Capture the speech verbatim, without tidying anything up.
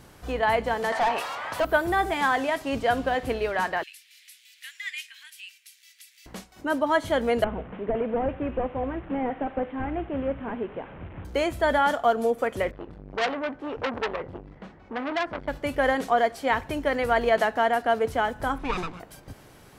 की राय जानना चाहे तो कंगना ने आलिया की जमकर खिल्ली उड़ा डाली। कंगना ने कहा कि मैं बहुत शर्मिंदा हूँ, गली बॉय की परफॉर्मेंस में ऐसा पछाड़ने के लिए था ही क्या। तेज तरार और मुंहफट लड़की, बॉलीवुड की उग्र लड़की, महिला सशक्तिकरण और अच्छी एक्टिंग करने वाली अदाकारा का विचार काफी अलग है।